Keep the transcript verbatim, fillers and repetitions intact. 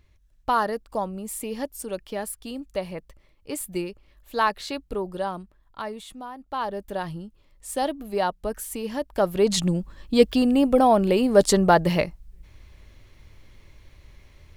ਭਾਰਤ ਕੌਮੀ ਸਿਹਤ ਸੁਰੱਖਿਆ ਸਕੀਮ ਤਹਿਤ ਇਸ ਦੇ ਫ਼ਲੈਗਸ਼ਿਪ ਪ੍ਰੋਗਰਾਮ ਆਯੁਸ਼ਮਾਨ ਭਾਰਤ ਰਾਹੀਂ ਸਰਬ ਵਿਆਪਕ ਸਿਹਤ ਕਵਰੇਜ ਨੂੰ ਯਕੀਨੀ ਬਣਾਉਣ ਲਈ ਵਚਨਬੱਧ ਹੈ।